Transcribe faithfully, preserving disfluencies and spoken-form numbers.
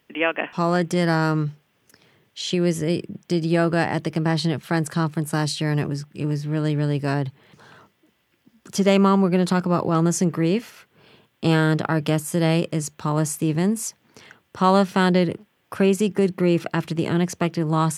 yoga. Paula did, um, she was, a, did yoga at the Compassionate Friends Conference last year, and it was, it was really, really good. Today, Mom, we're going to talk about wellness and grief, and our guest today is Paula Stevens. Paula founded Crazy Good Grief after the unexpected loss